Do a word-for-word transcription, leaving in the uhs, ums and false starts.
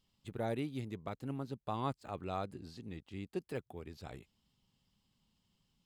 جبرائیل یِہنٛدِ بطنہٕ منٛزٕ پانژھ اولاد، زٕ نیٚچِوۍ تہٕ ترٛےٚ کورِ زایہِ۔